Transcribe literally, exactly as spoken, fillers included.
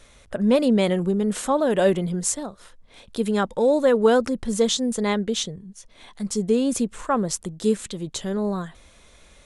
But many men and women followed Odin himself, giving up all their worldly possessions and ambitions, and to these he promised the gift of eternal life.